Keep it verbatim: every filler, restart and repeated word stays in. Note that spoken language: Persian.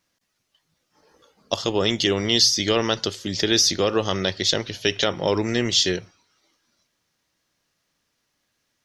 آخه با این گرونی سیگار من تا فیلتر سیگار رو هم نکشم که فکرم آروم نمیشه.